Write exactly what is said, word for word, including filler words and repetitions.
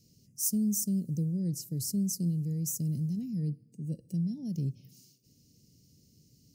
Soon, soon, the words for soon, soon, and very soon. And then I heard the, the melody.